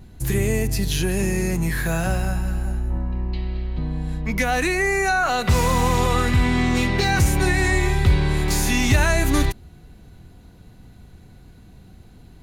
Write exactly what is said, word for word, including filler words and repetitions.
Встретить жениха. Гори, огонь небесный, сияй внутри.